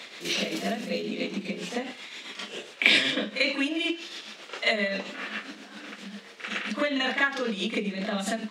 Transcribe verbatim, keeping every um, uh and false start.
eccetera, vedi le etichette, e quindi eh, quel mercato lì che diventava sempre